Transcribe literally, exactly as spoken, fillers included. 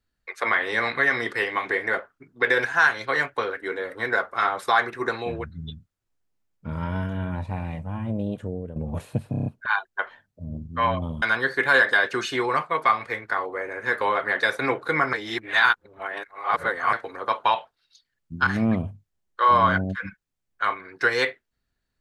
สมัยนี้มันก็ยังมีเพลงบางเพลงที่แบบไปเดินห้างอย่างเงี้ยเขายังเปิดอยู่เลยอย่างเงี้ยแบบอ่า Fly Me to the อื Moon มอ่าใช่ไม่มีทูเดอะโมน ครับ อ๋ก็อันอนั้นก็คือถ้าอยากจะชิลๆเนาะก็ฟังเพลงเก่าไปแต่ถ้าก็แบบอยากจะสนุกขึ้นมาหน่อยอย่างเงี้ยหน่อยเอาเอย่างให้ผมแล้วก็ป๊อปอือ่ะมก็อือย่างเช่นมอืมเดรก